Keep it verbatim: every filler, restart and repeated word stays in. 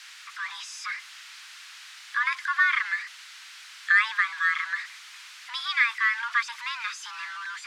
Kodissa. Oletko varma? Aivan varma. Mihin aikaan lupasit mennä sinne, Murus?